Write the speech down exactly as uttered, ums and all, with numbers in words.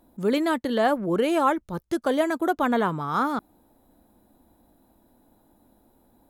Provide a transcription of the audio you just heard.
வெளிநாட்டுல ஒரே ஆள் பத்து கல்யாணம் கூட பண்ணலாமா?